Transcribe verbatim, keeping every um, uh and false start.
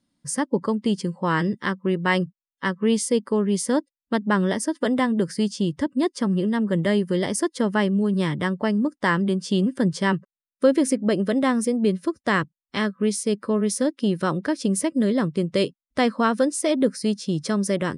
Sát của công ty chứng khoán Agribank, Agriseco Research, mặt bằng lãi suất vẫn đang được duy trì thấp nhất trong những năm gần đây với lãi suất cho vay mua nhà đang quanh mức tám đến chín phần trăm. Với việc dịch bệnh vẫn đang diễn biến phức tạp, Agriseco Research kỳ vọng các chính sách nới lỏng tiền tệ, tài khóa vẫn sẽ được duy trì trong giai đoạn